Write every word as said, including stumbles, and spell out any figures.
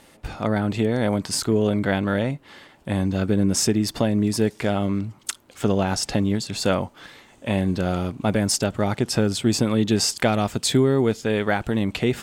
around here. I went to school in Grand Marais, and I've been in the cities playing music um, for the last ten years or so. And uh, my band Step Rockets has recently just got off a tour with a rapper named K